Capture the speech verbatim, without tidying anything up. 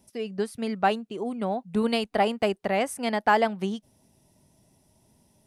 tuig two thousand twenty-one, dunay thirty-three nga natalang vehicle